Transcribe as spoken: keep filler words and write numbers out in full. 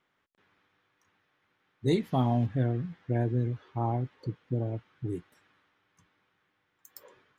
They found her rather hard to put up with.